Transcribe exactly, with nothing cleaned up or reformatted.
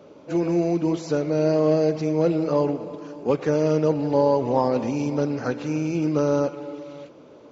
جنود السماوات والأرض وكان الله عليما حكيما